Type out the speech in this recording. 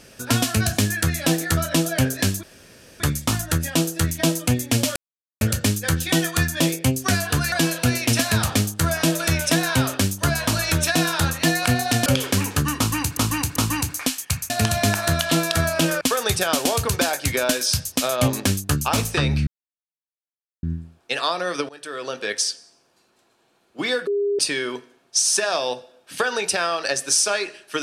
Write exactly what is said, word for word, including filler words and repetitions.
Welcome back, you guys. Um, I think, in honor of the Winter Olympics, we are going to sell Friendly Town as the site for the